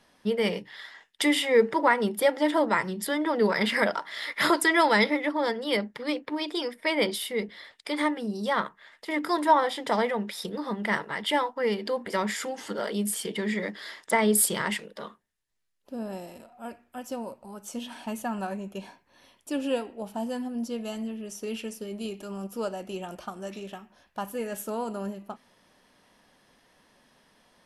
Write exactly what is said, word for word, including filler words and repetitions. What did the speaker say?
你得就是不管你接不接受吧，你尊重就完事儿了。然后尊重完事儿之后呢，你也不一不一定非得去跟他们一样，就是更重要的是找到一种平衡感吧，这样会都比较舒服的，一起就是在一起啊什么的。对，而而且我我其实还想到一点，就是我发现他们这边就是随时随地都能坐在地上、躺在地上，把自己的所有东西放